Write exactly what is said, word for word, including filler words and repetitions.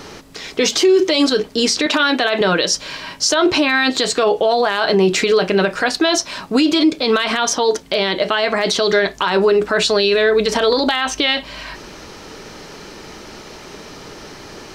There's two things with Easter time that I've noticed. Some parents just go all out and they treat it like another Christmas. We didn't in my household, and if I ever had children, I wouldn't personally either. We just had a little basket.